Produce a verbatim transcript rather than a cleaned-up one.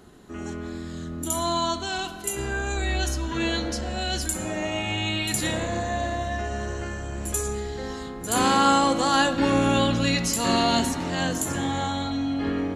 Nor the furious winter's rages. Thou thy worldly task hast done.